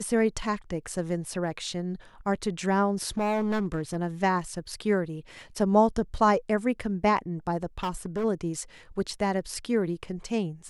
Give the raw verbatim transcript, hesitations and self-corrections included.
necessary tactics of insurrection are to drown small numbers in a vast obscurity, to multiply every combatant by the possibilities which that obscurity contains,